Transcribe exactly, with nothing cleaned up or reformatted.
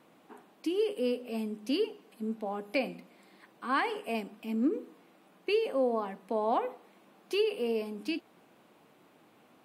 T A N T, important. I M M, P O R, por, T A N T.